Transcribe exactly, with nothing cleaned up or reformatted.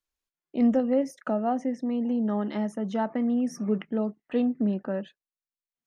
In the West, Kawas is mainly known as a Japanese woodblock printmaker.